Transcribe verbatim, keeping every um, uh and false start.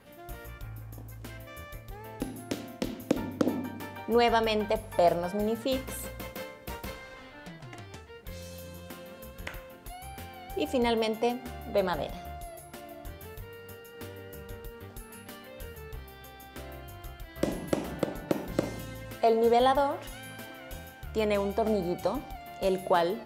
Nuevamente pernos minifix. Y finalmente de madera. El nivelador tiene un tornillito, el cual